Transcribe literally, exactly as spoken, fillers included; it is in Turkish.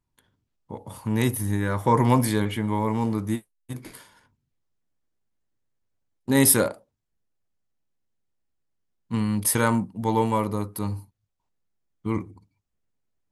O- neydi ya? Hormon diyeceğim şimdi. Hormon da değil. Neyse. Hmm, tren balon vardı hatta. Dur.